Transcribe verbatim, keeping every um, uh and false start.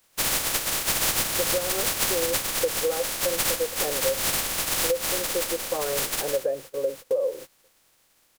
The drama sees the Gladstone Independent listen to decline and eventually close.